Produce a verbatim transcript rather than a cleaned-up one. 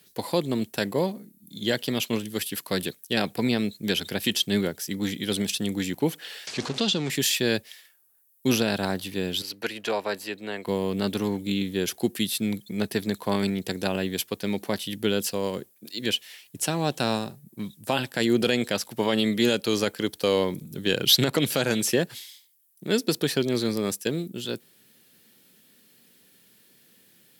pochodną tego, jakie masz możliwości w kodzie. Ja pomijam, wiesz, graficzny U X i, guzi- i rozmieszczenie guzików, tylko to, że musisz się użerać, wiesz, zbridżować z jednego na drugi, wiesz, kupić natywny coin i tak dalej, wiesz, potem opłacić byle co i wiesz, i cała ta walka i udręka z kupowaniem biletu za krypto, wiesz, na konferencję jest bezpośrednio związana z tym, że